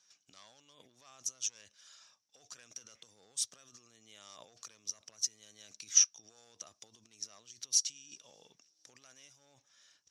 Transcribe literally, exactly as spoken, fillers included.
No on uvádza, že okrem teda toho ospravedlnenia, okrem zaplatenia nejakých škôd a podobných záležitostí, podľa neho